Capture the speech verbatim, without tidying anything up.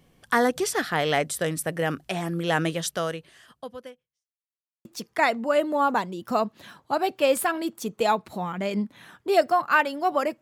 αλλά και σαν highlights στο Instagram, εάν μιλάμε για story. Οπότε...一概買滿萬二箍，我要加送你一條盤鏈。你會講阿玲，我無咧